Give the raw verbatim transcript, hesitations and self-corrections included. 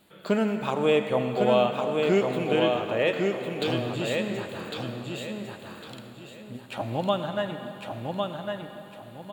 그는 바로의 병거와 바로의 그 군대를 바다에 그 군대를 던지신 자다. 던지신 자다. 경험한 하나님, 경험한 하나님.